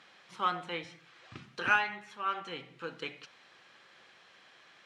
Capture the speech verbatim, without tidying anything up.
zwanzig dreiundzwanzig Prediction.